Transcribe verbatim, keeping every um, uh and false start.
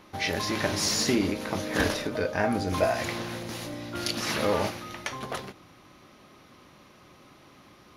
as you can see, compared to the Amazon bag. So